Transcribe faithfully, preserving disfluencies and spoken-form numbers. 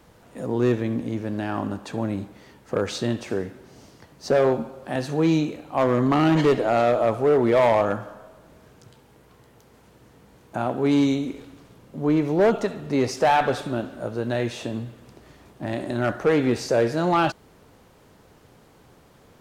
living even now in the twenty-first century. So as we are reminded of, of where we are, uh, we, we've looked at the establishment of the nation in our previous studies. In the last